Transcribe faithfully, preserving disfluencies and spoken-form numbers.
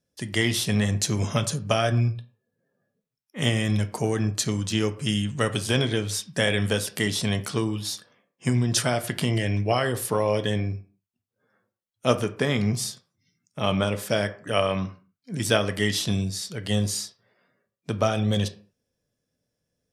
investigation into Hunter Biden. And according to G O P representatives, that investigation includes human trafficking and wire fraud and other things. Uh, matter of fact, um, these allegations against the Biden administration